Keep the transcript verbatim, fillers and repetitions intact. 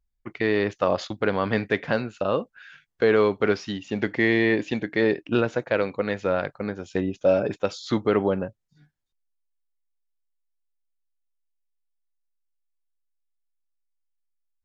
porque estaba supremamente cansado, pero, pero sí, siento que, siento que la sacaron con esa, con esa serie, está, está súper buena.